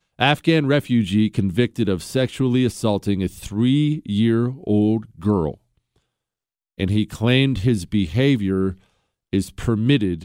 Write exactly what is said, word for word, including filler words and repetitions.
Afghan refugee convicted of sexually assaulting a three-year-old girl. And he claimed his behavior is permitted